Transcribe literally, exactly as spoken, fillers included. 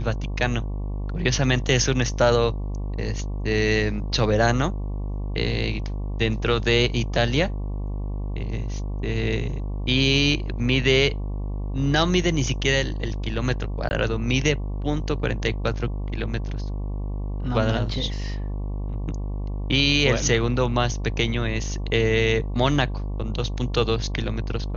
Vaticano. Curiosamente es un estado este, soberano eh, dentro de Italia, este, y mide, no mide ni siquiera el, el kilómetro cuadrado, mide punto cuarenta y cuatro kilómetros no cuadrados. Manches. Y bueno, el segundo más pequeño es eh, Mónaco, con dos punto dos kilómetros cuadrados.